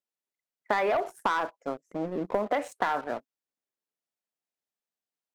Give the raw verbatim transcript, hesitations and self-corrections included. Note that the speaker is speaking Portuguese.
Isso aí é um fato, assim, incontestável.